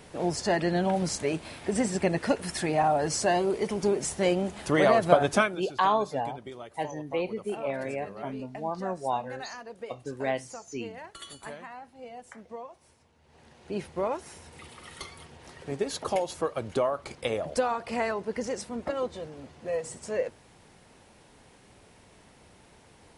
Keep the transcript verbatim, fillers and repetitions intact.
all stirred in enormously, because this is going to cook for three hours, so it'll do its thing. Three whatever. hours. By the time this the is done, this is going to be like has invaded the area right? from the warmer just, waters of the Red Sea. Okay. I have here some broth, beef broth. I mean, this calls for a dark ale. Dark ale, because it's from Belgium, this. It's a